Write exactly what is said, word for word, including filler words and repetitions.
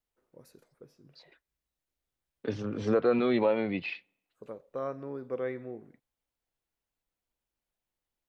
Oh, c'est trop facile ça. Z- Zlatano Ibrahimovic. Zlatan Ibrahimovic.